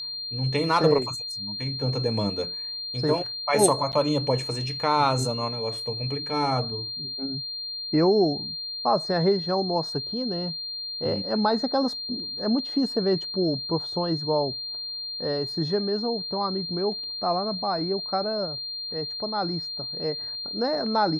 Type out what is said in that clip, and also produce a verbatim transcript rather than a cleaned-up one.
Não tem nada para Sei, fazer, assim, não tem tanta demanda. sei. Então, faz só Pô, quatro horinhas, pode fazer de casa, não é um negócio tão complicado. uhum. Eu, falo assim, a região nossa aqui, né? Hum. É, é mais aquelas. É muito difícil você ver, tipo, profissões igual. É, esses dias mesmo eu tenho um amigo meu que tá lá na Bahia, o cara é tipo analista. É, não é analista.